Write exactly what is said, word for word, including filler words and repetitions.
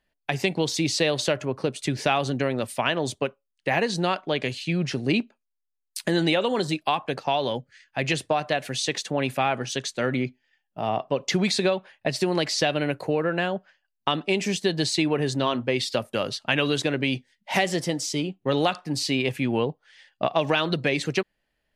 I think we'll see sales start to eclipse two thousand during the finals, but that is not like a huge leap. And then the other one is the Optic Holo. I just bought that for six twenty-five or six thirty uh, about two weeks ago. That's doing like seven and a quarter now. I'm interested to see what his non-base stuff does. I know there's going to be hesitancy, reluctancy, if you will, uh, around the base, which